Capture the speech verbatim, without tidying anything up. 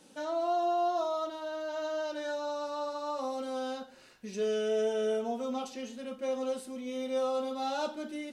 Je m'en vais au marché, j'étais le père, le soulier, Léon, ma petite.